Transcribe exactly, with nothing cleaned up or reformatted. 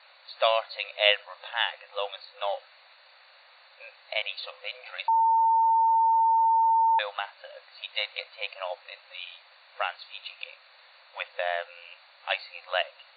starting Edinburgh Pack, as long as it's not any sort of injuries. It will matter, because he did get taken off in the France-Fiji game with um, icing his leg.